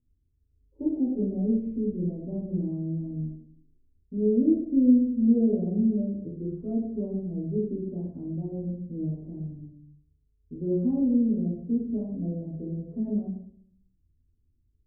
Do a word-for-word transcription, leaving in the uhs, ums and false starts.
Huku kunaishi binadamu na wanyama. Mirihi ndiyo ya nne ikifuatwa na Jupiter ambayo ni ya tano. Zohali ni ya sita na inasemekana